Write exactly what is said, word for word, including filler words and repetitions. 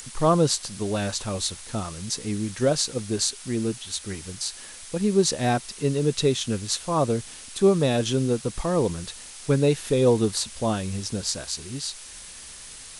promised the last House of Commons a redress of this religious grievance, but he was apt, in imitation of his father, to imagine that the Parliament, when they failed of supplying his necessities,